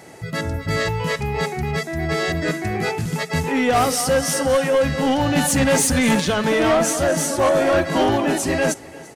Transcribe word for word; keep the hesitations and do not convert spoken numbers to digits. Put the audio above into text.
Ja se svojoj punici ne sviđam, ja se svojoj punici ne sviđam.